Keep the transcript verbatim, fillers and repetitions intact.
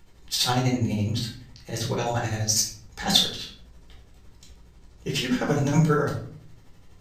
sign-in names as well as passwords. If you have a number of